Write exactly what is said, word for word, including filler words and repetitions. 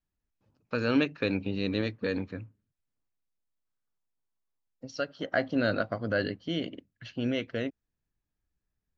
Fazendo mecânica, engenharia mecânica. É só que aqui na, na faculdade aqui, acho que em mecânica